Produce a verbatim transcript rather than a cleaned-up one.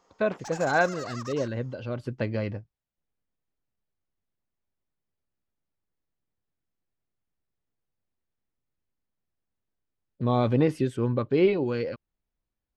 فكر في كاس العالم للانديه اللي هيبدا شهر ستة الجاي ده. ما فينيسيوس ومبابي و...